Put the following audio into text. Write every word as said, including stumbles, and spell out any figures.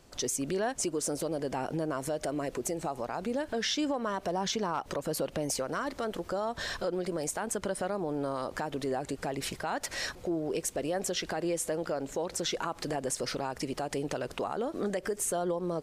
accesibile. Sigur, sunt zone de, de navetă mai puțin favorabile și vom mai apela și la profesori pensionari, pentru că, în ultima instanță, preferăm un cadru didactic calificat, cu experiență și care este încă în forță și apt de a desfășura activitate intelectuală, decât să luăm